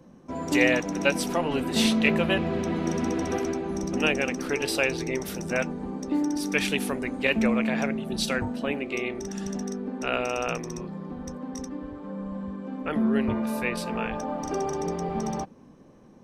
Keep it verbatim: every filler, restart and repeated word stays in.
dead, but that's probably the shtick of it. I'm not gonna criticize the game for that, especially from the get-go. Like, I haven't even started playing the game. Um, I'm ruining the face, am I?